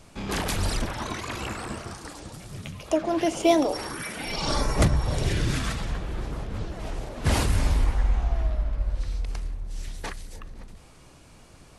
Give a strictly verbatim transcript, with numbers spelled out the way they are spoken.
O que tá acontecendo?